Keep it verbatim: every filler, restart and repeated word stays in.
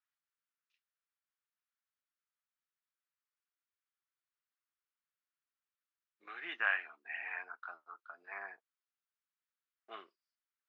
無理だよね、なかなかね。うん。